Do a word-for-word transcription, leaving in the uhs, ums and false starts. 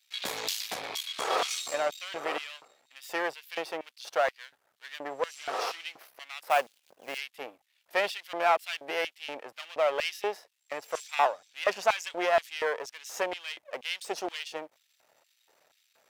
In our third video, in a series of finishing with the striker, we're going to be working on shooting from outside the eighteen. Finishing from outside the eighteen is done with our laces, and it's for power. The exercise that we have here is going to simulate a game situation